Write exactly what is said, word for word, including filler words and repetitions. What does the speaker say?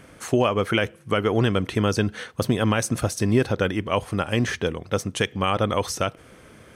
vor, aber vielleicht, weil wir ohnehin beim Thema sind, was mich am meisten fasziniert hat, dann eben auch von der Einstellung, dass ein Jack Ma dann auch sagt,